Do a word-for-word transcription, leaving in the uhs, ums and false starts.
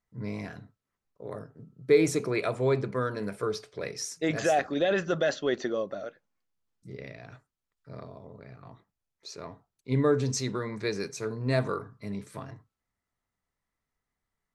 Man, or basically avoid the burn in the first place. Exactly. The, that is the best way to go about it. Yeah. Oh, well. So emergency room visits are never any fun.